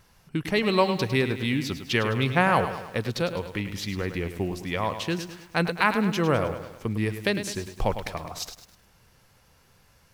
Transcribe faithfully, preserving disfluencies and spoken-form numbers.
who came along to hear the views of Jeremy Howe, editor of B B C Radio four's The Archers, and Adam Jarrell from the Offensive podcast.